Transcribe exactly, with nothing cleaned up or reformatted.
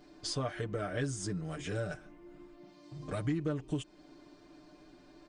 صاحب عز وجاه، ربيب القصور